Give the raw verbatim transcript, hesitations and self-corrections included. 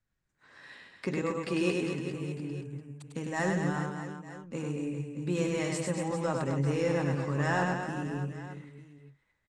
Creo que el, el alma eh, viene a este mundo a aprender, a mejorar